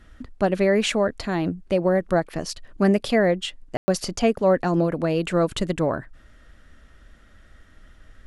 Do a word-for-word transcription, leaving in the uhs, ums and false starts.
but a very short time they were at breakfast, when the carriage that was to take Lord Elmwood away drove to the door.